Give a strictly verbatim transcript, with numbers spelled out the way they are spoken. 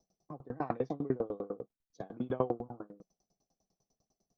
Học tiếng Hàn đấy xong bây giờ chả đi đâu, xong rồi